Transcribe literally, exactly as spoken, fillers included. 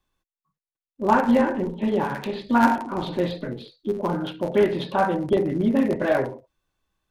L'àvia em feia aquest plat als vespres i quan els popets estaven bé de mida i de preu.